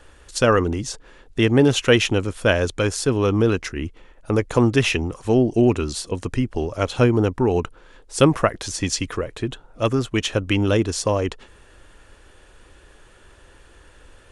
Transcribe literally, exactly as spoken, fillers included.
ceremonies, the administration of affairs both civil and military, and the condition of all orders of the people at home and abroad. Some practices he corrected, others which had been laid aside